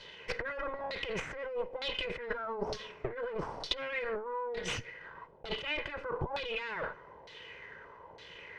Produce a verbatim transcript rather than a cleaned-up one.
Great American City, thank you for those really stirring words, and thank you for pointing out